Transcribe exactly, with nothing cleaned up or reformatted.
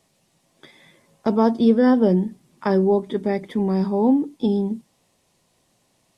About eleven, I walked back to my home in